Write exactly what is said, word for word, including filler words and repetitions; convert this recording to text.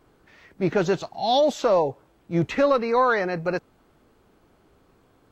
because it's also utility-oriented, but it's